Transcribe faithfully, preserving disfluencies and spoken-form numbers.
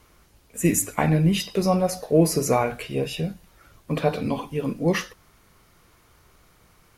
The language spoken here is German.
Sie ist eine nicht besonders große Saalkirche und hat noch ihren Ursprung